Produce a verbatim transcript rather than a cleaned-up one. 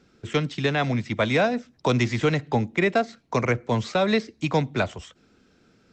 Asociación Chilena de Municipalidades, con decisiones concretas, con responsables y con plazos.